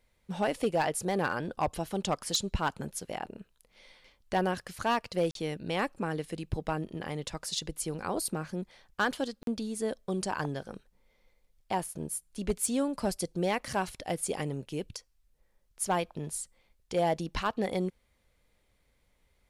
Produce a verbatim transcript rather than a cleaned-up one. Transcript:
häufiger als Männer an, Opfer von toxischen Partnern zu werden. Danach gefragt, welche Merkmale für die Probanden eine toxische Beziehung ausmachen, antworteten diese unter anderem: Erstens, die Beziehung kostet mehr Kraft, als sie einem gibt. Zweitens, der die Partnerin